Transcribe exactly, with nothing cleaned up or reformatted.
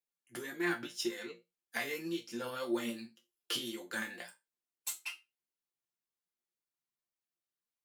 Dwe me abicel aye ngic loyo weng ki Uganda.